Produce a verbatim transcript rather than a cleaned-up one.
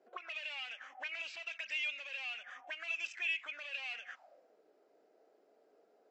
ക്കുന്നവരാണ്, ഞങ്ങൾ സദഖ ചെയ്യുന്നവരാണ്, ഞങ്ങൾ നിസ്കരിക്കുന്നവരാണ്.